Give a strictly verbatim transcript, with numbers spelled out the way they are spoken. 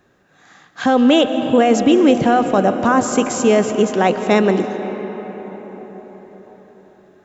Her maid, who has been with her for the past six years, is like family.